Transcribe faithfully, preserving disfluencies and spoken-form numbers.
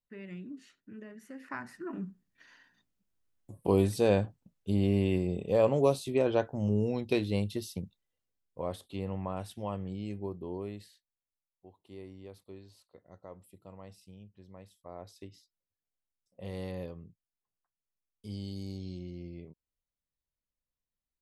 Diferente, não deve ser fácil, não. Pois é. E é, eu não gosto de viajar com muita gente assim. Eu acho que no máximo um amigo ou dois, porque aí as coisas ca- acabam ficando mais simples, mais fáceis. É, e